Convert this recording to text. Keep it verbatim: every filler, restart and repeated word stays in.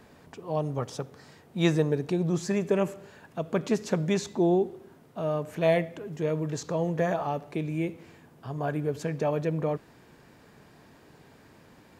On WhatsApp, ये ज़हन में रखिए। दूसरी तरफ पच्चीस छब्बीस को फ्लैट जो है वो डिस्काउंट है आपके लिए हमारी वेबसाइट जावा जम डॉट